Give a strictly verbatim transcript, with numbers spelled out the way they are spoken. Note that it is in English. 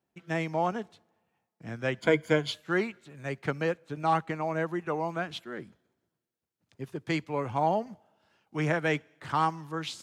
name on it, and they take that street and they commit to knocking on every door on that street. If the people are at home, we have a conversation